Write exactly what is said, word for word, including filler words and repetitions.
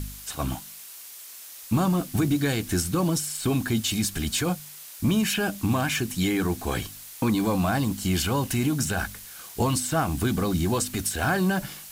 слону. Мама выбегает из дома с сумкой через плечо. Миша машет ей рукой. У него маленький желтый рюкзак. Он сам выбрал его специально